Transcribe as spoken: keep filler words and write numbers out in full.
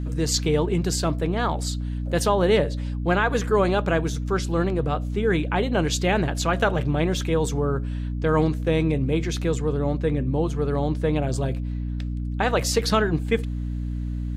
this scale into something else. That's all it is. When I was growing up and I was first learning about theory, I didn't understand that. So I thought like minor scales were their own thing and major scales were their own thing and modes were their own thing. And I was like, I have like six hundred fifty